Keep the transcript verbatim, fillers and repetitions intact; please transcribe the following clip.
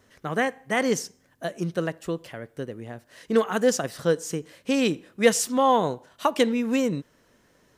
Now that, that is an intellectual character that we have. You know, others I've heard say, hey, we are small, how can we win?